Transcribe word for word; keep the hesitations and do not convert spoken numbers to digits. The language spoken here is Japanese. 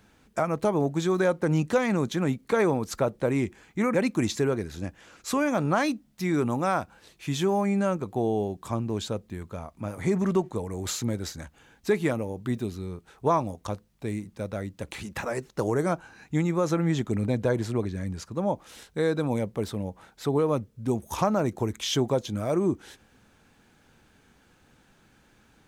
あの多分屋上でやったにかいのうちのいっかいを使ったりいろいろやりくりしてるわけですね。そういうのがないっていうのが非常になんかこう感動したっていうか、まあ、ヘイブルドッグは俺おすすめですね。ぜひあのビートルズワンを買っていただいたいただいた俺がユニバーサルミュージックのね代理するわけじゃないんですけども、えー、でもやっぱりそのそこはかなりこれ希少価値のある